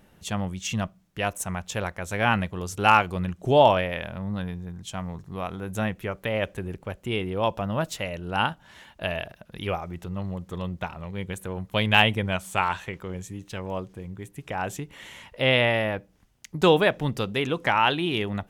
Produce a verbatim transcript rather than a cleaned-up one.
diciamo vicino a Piazza Marcella Casagrande, quello slargo nel cuore, una delle, diciamo, le zone più aperte del quartiere di Europa Novacella. Eh, io abito non molto lontano, quindi questo è un po' in eigener Sache, come si dice a volte in questi casi, eh, dove appunto dei locali e una